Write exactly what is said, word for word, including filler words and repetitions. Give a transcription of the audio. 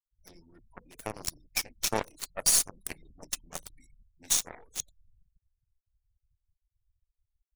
and Republicans and cheap choice are something which must be resourced.